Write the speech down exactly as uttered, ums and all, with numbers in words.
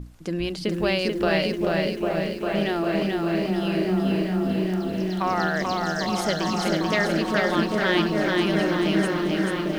diminutive way, but, but, but, but you know, you know, you, you, you are, you said that you've been in therapy for a long time,